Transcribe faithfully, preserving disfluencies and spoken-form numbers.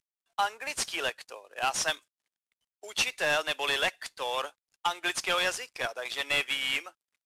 anglický lektor. Já jsem učitel neboli lektor anglického jazyka, takže nevím,